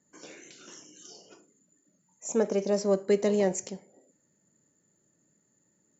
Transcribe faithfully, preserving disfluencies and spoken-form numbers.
смотреть развод по итальянски